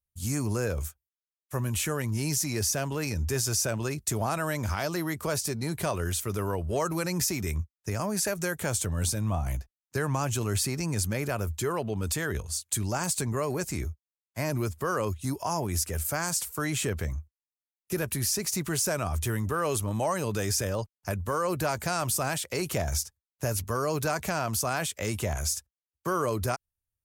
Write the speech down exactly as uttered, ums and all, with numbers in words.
you live. From ensuring easy assembly and disassembly to honoring highly requested new colors for their award-winning seating, they always have their customers in mind. Their modular seating is made out of durable materials to last and grow with you. And with Burrow, you always get fast, free shipping. Get up to sixty percent off during Burrow's Memorial Day sale at burrow.com slash ACAST. That's burrow.com slash ACAST. Burrow.